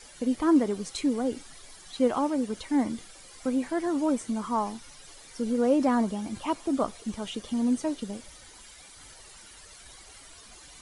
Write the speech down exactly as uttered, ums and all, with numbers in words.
but he found that it was too late. She had already returned, for he heard her voice in the hall. So he lay down again and kept the book until she came in search of it.